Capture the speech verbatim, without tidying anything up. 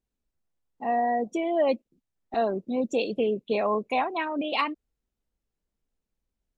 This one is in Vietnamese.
Ờ, chứ ừ, như chị thì kiểu kéo nhau đi ăn